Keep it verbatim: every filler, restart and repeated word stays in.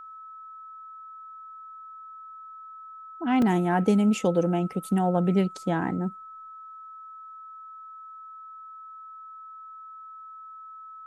Aynen ya, denemiş olurum, en kötü ne olabilir ki yani.